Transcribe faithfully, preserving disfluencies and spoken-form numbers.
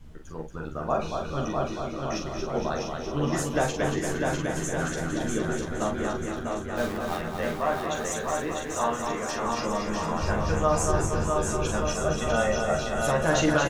Tropları da var. Önce baştaki olay. Bunu biz flashback ile flashback ile yıllardan bir yandan halinde kardeşle sesli, sağlıklı yaşamış olan bir kazası, kazası, cinayet. Zaten şey ben